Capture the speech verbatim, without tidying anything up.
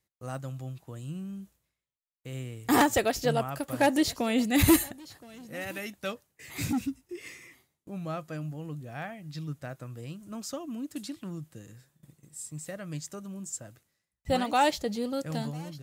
lá da Umboncoin. É, ah, você gosta de ir lá mapa... por causa dos coins, né? É, né? Então. O mapa é um bom lugar de lutar também. Não sou muito de luta. Sinceramente, todo mundo sabe. Você Mas não gosta de luta? É um bom lugar.